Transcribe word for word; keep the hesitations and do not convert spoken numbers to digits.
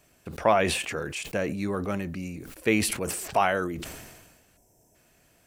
surprise, church, that you are going to be faced with fiery